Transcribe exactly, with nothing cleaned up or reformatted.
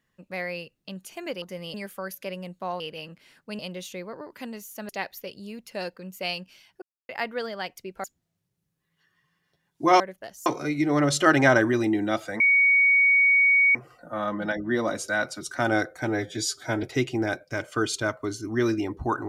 very intimidated when you're first getting involved in when industry? What were kind of some steps that you took when saying, okay, I'd really like to be part, well, part of this? Well, you know, when I was starting out, I really knew nothing. Um, and I realized that. So it's kind of, kind of just kind of taking that, that first step was really the important